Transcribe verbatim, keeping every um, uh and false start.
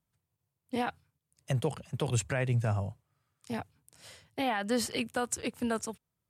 Ja. En toch, en toch de spreiding te houden. Ja. Nou ja, dus ik, dat, ik vind dat op